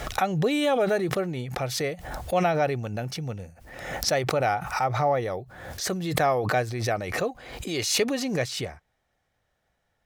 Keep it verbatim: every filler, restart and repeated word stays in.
आं बै आबादारिफोरनि फारसे अनागारि मोन्दांथि मोनो, जायफोरा आबहावायाव सोमजिथाव गाज्रि जानायखौ एसेबो जिंगा सिया।